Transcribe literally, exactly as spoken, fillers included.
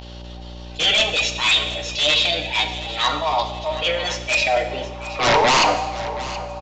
During this time, the station had a number of popular specialty programs.